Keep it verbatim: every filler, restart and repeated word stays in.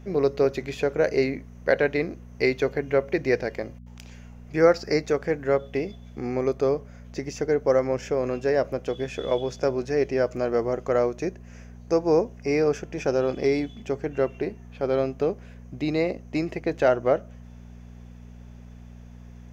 মূলত চিকিৎসকরা এই প্যাটাডিন এই চোখের ড্রপটি দিয়ে থাকেন। ভিউয়ার্স, এই চোখের ড্রপটি মূলত চিকিৎসকের পরামর্শ অনুযায়ী আপনার চোখের অবস্থা বুঝে এটি আপনার ব্যবহার করা উচিত। তবুও এই ওষুধটি সাধারণ এই চোখের ড্রপটি সাধারণত দিনে তিন থেকে চারবার